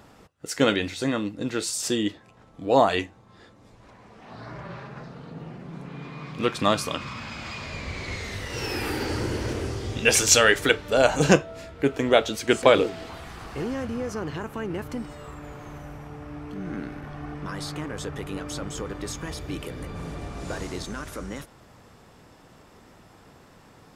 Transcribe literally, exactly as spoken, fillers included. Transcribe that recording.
It's going to be interesting. I'm interested to see why. It looks nice though. Necessary flip there. Good thing Ratchet's a good so, pilot. Any ideas on how to find Neftin? Hmm. My scanners are picking up some sort of distress beacon, but it is not from Neftin.